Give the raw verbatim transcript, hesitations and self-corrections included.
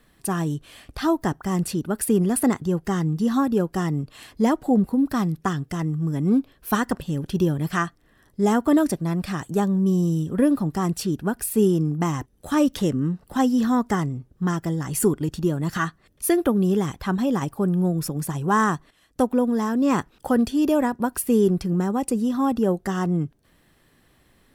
ใจเท่ากับการฉีดวัคซีนลักษณะเดียวกันยี่ห้อเดียวกันแล้วภูมิคุ้มกันต่างกันเหมือนฟ้ากับเหวทีเดียวนะคะแล้วก็นอกจากนั้นค่ะยังมีเรื่องของการฉีดวัคซีนแบบไขว้เข็มไขว้ยี่ห้อกันมากันหลายสูตรเลยทีเดียวนะคะซึ่งตรงนี้แหละทำให้หลายคนงงสงสัยว่าตกลงแล้วเนี่ยคนที่ได้รับวัคซีนถึงแม้ว่าจะยี่ห้อเดียวกัน